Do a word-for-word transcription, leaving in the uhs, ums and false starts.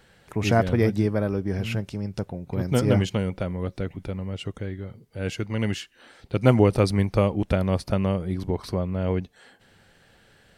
Miklósát, hogy egy évvel előbb jöhessen ki, mint a konkurencia. Nem, nem is nagyon támogatták utána már sokáig az elsőt, meg nem is, tehát nem volt az, mint a, utána aztán a Xbox One-nál, hogy